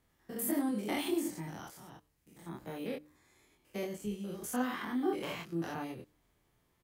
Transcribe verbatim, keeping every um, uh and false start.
الثانوي ديال حين سمعت الأطفال التي صراحة أنا ما بأحد من قرايبي